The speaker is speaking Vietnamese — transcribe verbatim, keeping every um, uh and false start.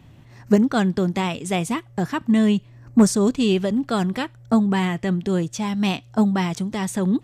Vẫn còn tồn tại rải rác ở khắp nơi. Một số thì vẫn còn các ông bà tầm tuổi cha mẹ, ông bà chúng ta sống